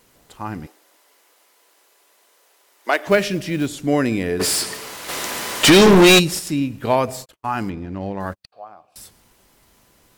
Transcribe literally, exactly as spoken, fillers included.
timing. My question to you this morning is, do we see God's timing in all our trials?